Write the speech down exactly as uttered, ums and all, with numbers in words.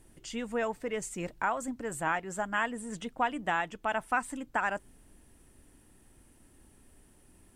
O objetivo é oferecer aos empresários análises de qualidade para facilitar a